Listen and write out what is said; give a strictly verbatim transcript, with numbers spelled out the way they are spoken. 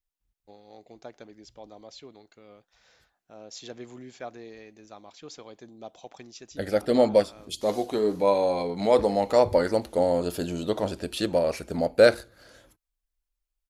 en, en contact avec des sports d'arts martiaux. Donc, euh, euh, si j'avais voulu faire des, des arts martiaux, ça aurait été de ma propre initiative. Exactement, bah, Euh, je t'avoue que bah, moi, dans mon cas, par exemple, quand j'ai fait du judo, quand j'étais petit, bah, c'était mon père.